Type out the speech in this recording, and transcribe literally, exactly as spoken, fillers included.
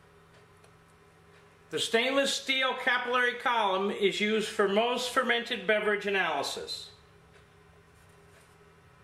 The stainless steel capillary column is used for most fermented beverage analysis.